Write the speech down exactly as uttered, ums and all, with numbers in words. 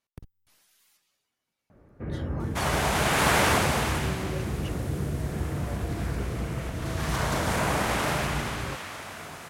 吃完